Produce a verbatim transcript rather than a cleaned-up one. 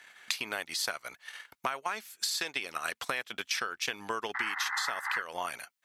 nineteen ninety-seven, my wife Cindy and I planted a church in Myrtle Beach, South Carolina.